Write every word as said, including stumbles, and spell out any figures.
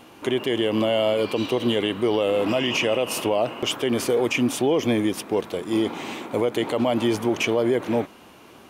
Критерием на этом турнире было наличие родства, потому что теннис очень сложный вид спорта, и в этой команде из двух человек, ну,